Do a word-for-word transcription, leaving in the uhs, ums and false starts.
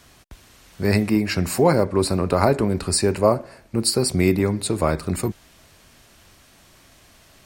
Wer hingegen schon vorher bloß an Unterhaltung interessiert war, nutzt das Medium zur weiteren Verbreitung.